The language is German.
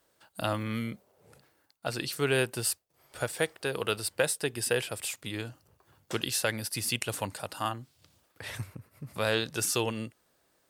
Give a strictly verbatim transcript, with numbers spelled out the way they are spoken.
Ähm, also ich würde das perfekte oder das beste Gesellschaftsspiel, würde ich sagen, ist die Siedler von Catan. Weil das so ein